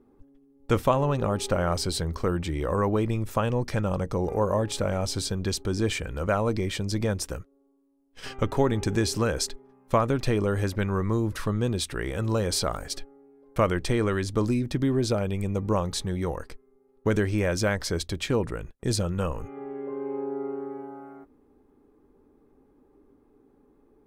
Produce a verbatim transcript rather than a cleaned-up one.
The following archdiocesan clergy are awaiting final canonical or archdiocesan disposition of allegations against them. According to this list, Father Taylor has been removed from ministry and laicized. Father Taylor is believed to be residing in the Bronx, New York. Whether he has access to children is unknown.